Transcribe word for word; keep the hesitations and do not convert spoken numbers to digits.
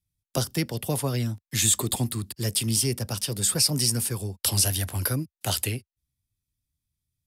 Partez pour trois fois rien. Jusqu'au trente août, la Tunisie est à partir de soixante-dix-neuf euros. Transavia point com, partez.